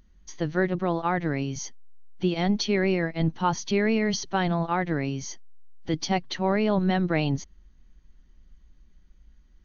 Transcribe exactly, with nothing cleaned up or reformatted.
the vertebral arteries, the anterior and posterior spinal arteries, the tectorial membranes,